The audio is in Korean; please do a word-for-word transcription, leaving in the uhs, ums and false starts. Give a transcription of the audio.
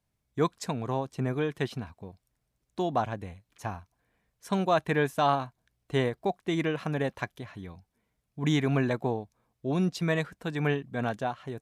역청으로 진흙을 대신하고 또 말하되 자 성과 대를 쌓아 대 꼭대기를 하늘에 닿게 하여 우리 이름을 내고 온 지면에 흩어짐을 면하자 하였더라.